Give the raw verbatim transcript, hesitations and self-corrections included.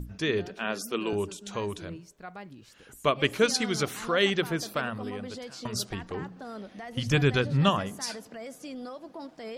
did as the Lord told him. But because he was afraid of his family and the townspeople, he did it at night